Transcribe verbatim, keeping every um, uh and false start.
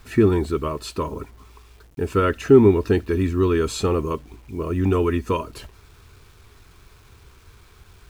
feelings about Stalin. In fact, Truman will think that he's really a son of a, well, you know what he thought.